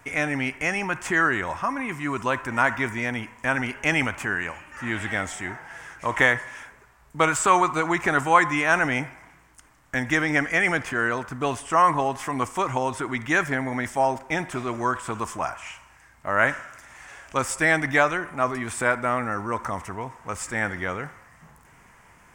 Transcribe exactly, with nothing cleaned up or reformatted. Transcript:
enemy any material. How many of you would like to not give the any, enemy any material to use against you? Okay, but it's so that we can avoid the enemy and giving him any material to build strongholds from the footholds that we give him when we fall into the works of the flesh. All right? Let's stand together. Now that you've sat down and are real comfortable, let's stand together.